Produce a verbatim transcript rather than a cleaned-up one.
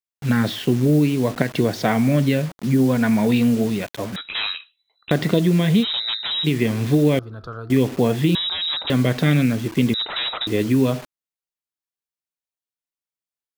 na asubuhi wakati wa saa moja jua na mawingu yataonekana. Katika juma hili vya mvua vinatarajiwa kuwa vingi kiambatana na vipindi vya jua